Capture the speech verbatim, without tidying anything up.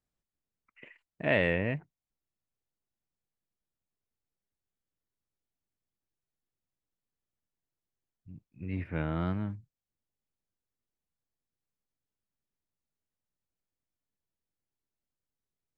É, Nirvana.